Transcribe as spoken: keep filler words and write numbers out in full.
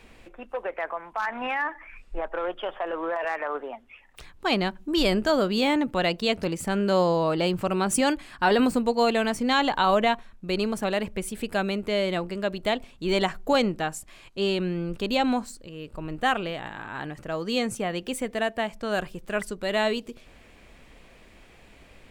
Equipo que te acompaña y aprovecho a saludar a la audiencia. Bueno, bien, todo bien, por aquí actualizando la información. Hablamos un poco de lo nacional, ahora venimos a hablar específicamente de Neuquén Capital y de las cuentas. Eh, queríamos eh, comentarle a, a nuestra audiencia de qué se trata esto de registrar superávit